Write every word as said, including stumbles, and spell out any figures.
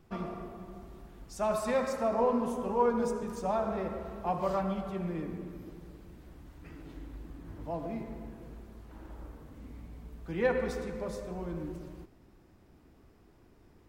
Со всех сторон устроены специальные оборонительные валы. Крепости построены.